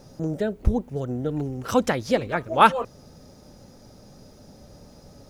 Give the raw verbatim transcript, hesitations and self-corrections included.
มึงจะพูดวนนะมึงเข้าใจเหี้ยอะไรยากจังวะ